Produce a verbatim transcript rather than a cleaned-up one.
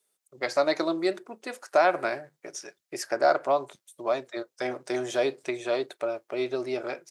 O gajo está naquele ambiente porque teve que estar, não é? Quer dizer, e se calhar, pronto, tudo bem, tem, tem, tem um jeito, tem jeito para, para ir ali a,